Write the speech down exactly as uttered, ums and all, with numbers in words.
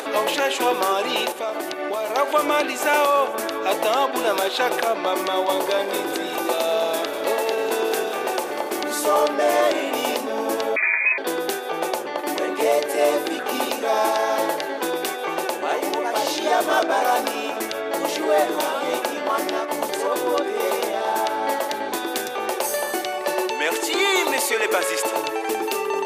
haushashwa maarifa waravwa mali zao hatabu na mashaka mama wanganizia usome elimu wengete fikira maimashia mabarani ushwe haweki mwana kusobolea. Merci, messieurs les bassistes.